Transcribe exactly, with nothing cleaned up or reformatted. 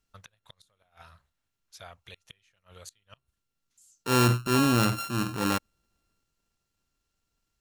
No tenés consola, o sea, PlayStation o algo así, ¿no? Eh, tenía, sí, pero